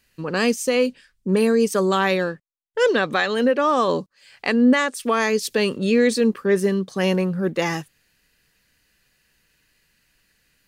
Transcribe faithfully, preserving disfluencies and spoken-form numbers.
When I say Mary's a liar, I'm not violent at all. And that's why I spent years in prison planning her death.